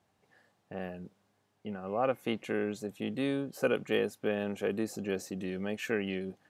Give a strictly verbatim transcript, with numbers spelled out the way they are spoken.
And you know, a lot of features, if you do set up J S Bin, which I do suggest you do, make sure you